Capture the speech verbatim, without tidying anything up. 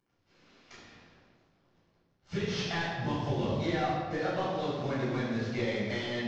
Fish at Buffalo. Yeah, Buffalo's going to win this game, and